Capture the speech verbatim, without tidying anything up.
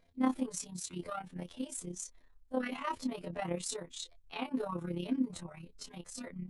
Nothing seems to be gone from the cases, though I have to make a better search and go over the inventory to make certain.